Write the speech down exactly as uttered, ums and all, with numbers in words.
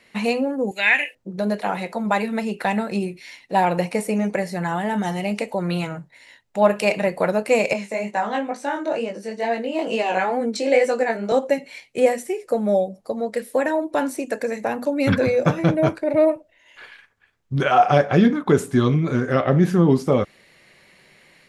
Trabajé en un lugar donde trabajé con varios mexicanos y la verdad es que sí me impresionaba la manera en que comían, porque recuerdo que este, estaban almorzando y entonces ya venían y agarraban un chile de esos grandotes y así como, como que fuera un pancito que se estaban comiendo y yo, ay no, qué horror. Ah, Hay una cuestión, eh, a a mí sí me gusta